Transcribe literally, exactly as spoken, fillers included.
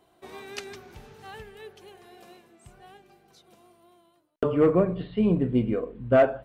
What you're going to see in the video that